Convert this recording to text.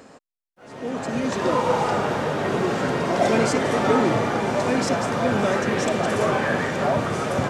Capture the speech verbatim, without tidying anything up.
forty years ago. twenty-sixth of June. twenty-sixth of June, nineteen seventy-one.